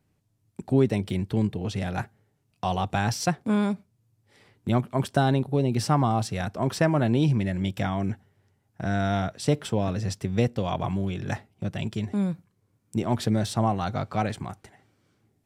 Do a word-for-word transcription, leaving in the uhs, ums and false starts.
kuitenkin tuntuu siellä alapäässä, mm. niin on, onko tämä niinku kuitenkin sama asia, että onko semmoinen ihminen, mikä on ö, seksuaalisesti vetoava muille jotenkin, mm. niin onko se myös samalla aikaa karismaattinen?